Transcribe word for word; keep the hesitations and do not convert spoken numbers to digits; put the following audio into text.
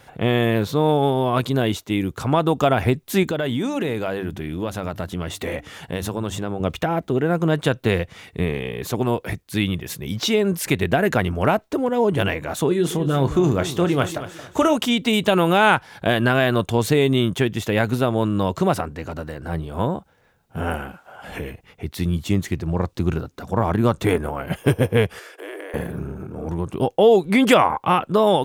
えー、そう商いしているかまどからへっついから幽霊が出るという噂が立ちまして、えー、そこの品物がピタッと売れなくなっちゃって、えー、そこのへっついにですねいちえんつけて誰かにもらってもらおうじゃないか、そういう相談を夫婦がしておりました。これを聞いていたのが、えー、長屋の都政人ちょいとしたヤクザモンの熊さんって方で、何を、うん、へっついにいちえんつけてもらってくれだった、これはありがてえなおい。えー、ありがとう。お、お、銀ちゃん、あ、どうも。